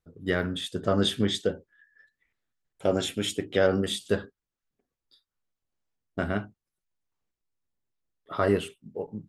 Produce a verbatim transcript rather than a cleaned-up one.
Gelmişti, tanışmıştı. Tanışmıştık, gelmişti. Aha. Hayır, o-